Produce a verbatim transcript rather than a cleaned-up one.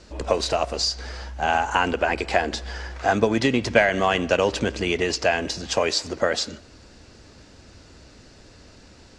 the post office uh, and a bank account. Um, but we do need to bear in mind that ultimately it is down to the choice of the person.